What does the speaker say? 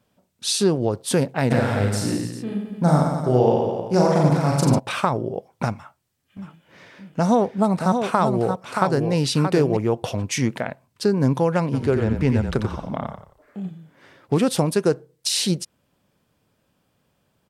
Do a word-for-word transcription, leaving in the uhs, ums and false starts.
是我最爱的孩子，那我要让他这么怕我干嘛？然后让他怕我，他的内心对我有恐惧感，这能够让一个人变得更好吗？我就从这个气